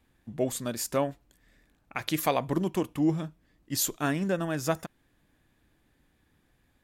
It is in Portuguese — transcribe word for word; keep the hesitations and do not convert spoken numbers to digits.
bolsonaristão. Aqui fala Bruno Torturra. Isso ainda não é exatamente